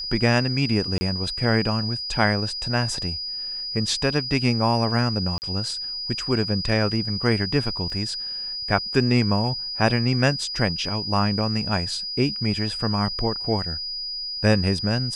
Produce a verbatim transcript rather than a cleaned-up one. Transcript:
began immediately and was carried on with tireless tenacity. Instead of digging all around the Nautilus, which would have entailed even greater difficulties, Captain Nemo had an immense trench outlined on the ice eight meters from our port quarter. Then his men